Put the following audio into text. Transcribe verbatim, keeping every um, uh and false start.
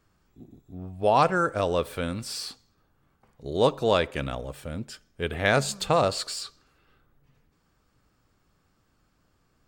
Water elephants look like an elephant. It has tusks.